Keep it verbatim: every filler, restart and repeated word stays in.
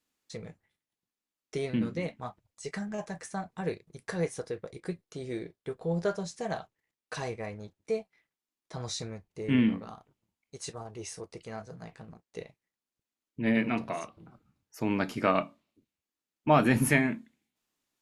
しむっていううん。ので、まあ、時間がたくさんある、いっかげつ例えば行くっていう旅行だとしたら、海外に行って楽しむってうん。いうのが一番理想的なんじゃないかなってね、思ってます。なんか、そんな気が、まあ全然